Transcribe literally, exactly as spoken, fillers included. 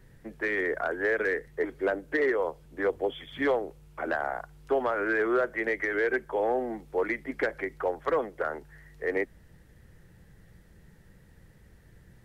Ayer el planteo de oposición a la toma de deuda tiene que ver con políticas que confrontan en